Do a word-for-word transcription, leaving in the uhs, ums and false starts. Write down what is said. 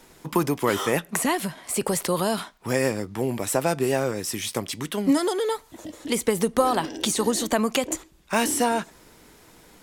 Podo point F R. Xav, c'est quoi cette horreur? Ouais, bon, bah ça va, Béa, c'est juste un petit bouton. Non, non, non, non. L'espèce de porc, là, qui se roule sur ta moquette. Ah, ça.